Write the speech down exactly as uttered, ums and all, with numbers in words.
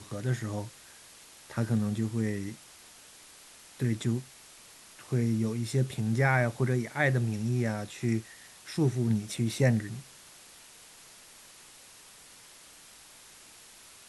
合的时候，他可能就会对就会有一些评价呀，或者以爱的名义啊去束缚你，去限制你。